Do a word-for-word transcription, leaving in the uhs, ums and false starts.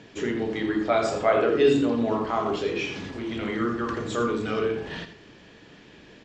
Tree will be reclassified. There is no more conversation. We, you know, your, your concern is noted.